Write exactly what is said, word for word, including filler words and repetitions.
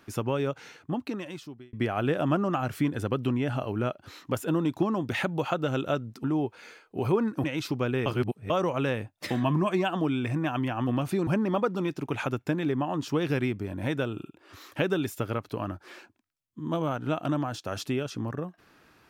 صبايا ممكن يعيشوا بعلاقة منهم عارفين إذا بدهم إياها أو لا، بس إنهم يكونوا بيحبوا حدا هالقد له وهن يعيشوا بلاء غاروا عليه وممنوع يعملوا اللي هن عم يعملوا ما فيهم، وهن ما بدهم يتركوا الحدا التاني اللي معهم شوي غريب. يعني هيدا ال... هيدا اللي استغربته أنا. ما بعرف، لا أنا ما عشت عشتيها شي مرة